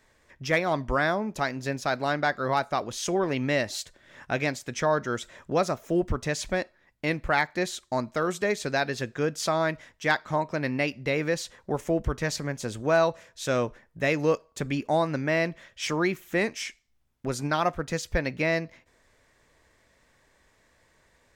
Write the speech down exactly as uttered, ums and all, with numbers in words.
Jayon Brown, Titans inside linebacker, who I thought was sorely missed against the Chargers, was a full participant in practice on Thursday, so that is a good sign. Jack Conklin and Nate Davis were full participants as well, so they look to be on the mend. Sharif Finch was not a participant again.